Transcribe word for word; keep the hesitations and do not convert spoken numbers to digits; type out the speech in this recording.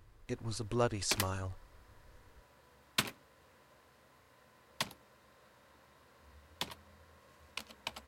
It was a bloody smile.